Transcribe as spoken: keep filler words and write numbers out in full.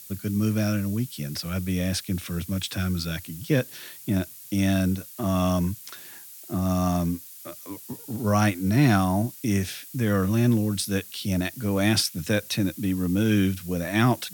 I could move out in a weekend, so I'd be asking for as much time as I could get. You know, and um, um, right now, if there are landlords that can go ask that that tenant be removed without